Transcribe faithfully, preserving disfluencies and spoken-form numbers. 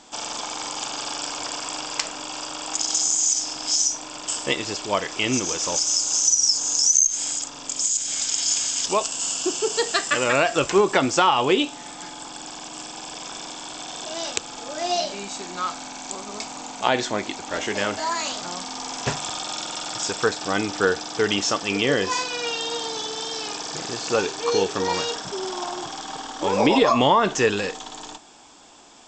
I think it's just water in the whistle. Well, let the food come saw we. You should not. I just want to keep the pressure down. Oh. It's the first run for thirty something years. Just let it cool for a moment. Oh, media monte.